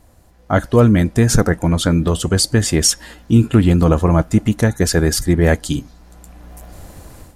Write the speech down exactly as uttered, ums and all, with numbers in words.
Actualmente se reconocen dos subespecies, incluyendo la forma típica que se describe aquí.